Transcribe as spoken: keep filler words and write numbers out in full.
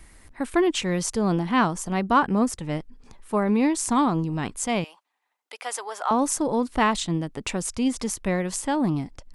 Her furniture is still in the house, and I bought most of it, for a mere song, you might say, because it was all so old-fashioned that the trustees despaired of selling it.